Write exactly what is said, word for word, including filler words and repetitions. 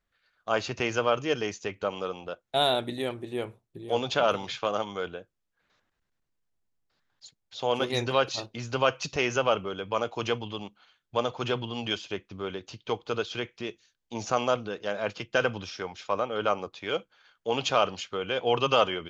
Ayşe teyze vardı ya Lay's reklamlarında. Ha, biliyorum biliyorum biliyorum. Onu çağırmış falan böyle. Sonra Çok izdivaç enteresan. izdivaççı teyze var böyle. Bana koca bulun. Bana koca bulun diyor sürekli böyle. TikTok'ta da sürekli insanlar da yani erkeklerle buluşuyormuş falan öyle anlatıyor. Onu çağırmış böyle. Orada da arıyor